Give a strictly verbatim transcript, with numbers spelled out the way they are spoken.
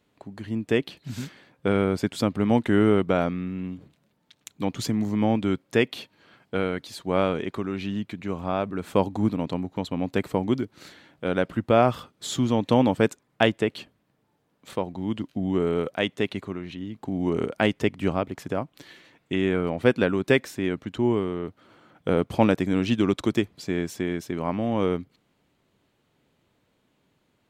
coup green tech. Mmh. Euh, c'est tout simplement que bah, dans tous ces mouvements de tech, euh, qui soient écologiques, durables, for good, on entend beaucoup en ce moment tech for good, euh, la plupart sous-entendent en fait high tech for good ou euh, high tech écologique ou euh, high tech durable, et cetera. Et euh, en fait, la low tech, c'est plutôt euh, euh, prendre la technologie de l'autre côté. C'est, c'est, c'est vraiment euh,